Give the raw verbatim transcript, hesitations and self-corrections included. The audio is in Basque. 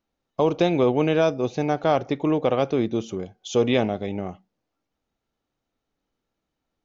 Aurten webgunera dozenaka artikulu kargatu dituzue, zorionak Ainhoa.